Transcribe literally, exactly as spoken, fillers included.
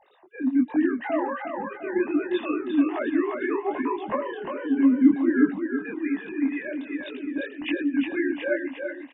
Nuclear power power tons of hydrogen nuclear at least the atoms that jet nuclear attack.